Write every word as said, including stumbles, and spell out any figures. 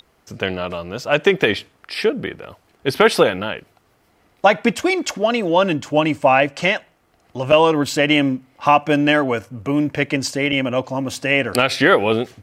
that they're not on this. I think they sh- should be, though, especially at night. Like, between twenty-one and twenty-five, can't LaVell Edwards Stadium hop in there with Boone Pickens Stadium at Oklahoma State? Or last year it wasn't.